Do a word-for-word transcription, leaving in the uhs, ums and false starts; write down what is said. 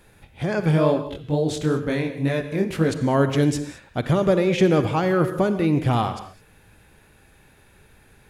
have helped bolster bank net interest margins, a combination of higher funding costs,